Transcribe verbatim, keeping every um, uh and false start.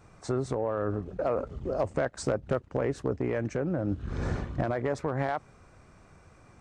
or uh, effects that took place with the engine, and and I guess we're happy.